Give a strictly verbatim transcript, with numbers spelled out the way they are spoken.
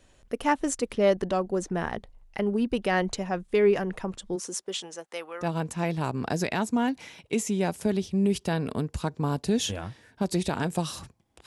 The Kaffirs declared the dog was mad, and we began to have very uncomfortable suspicions that they were daran teilhaben. Also erstmal ist sie ja völlig nüchtern und pragmatisch, ja. Hat sich da einfach